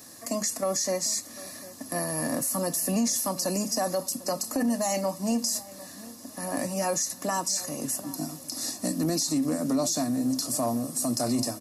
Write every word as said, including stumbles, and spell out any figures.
verwerkingsproces uh, van het verlies van Talita, dat, dat kunnen wij nog niet uh, een juiste plaats geven. Ja. De mensen die belast zijn in dit geval van Talita,